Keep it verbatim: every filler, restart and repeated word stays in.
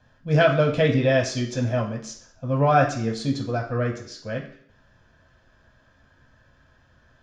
We have located air suits and helmets, a variety of suitable apparatus, Greg.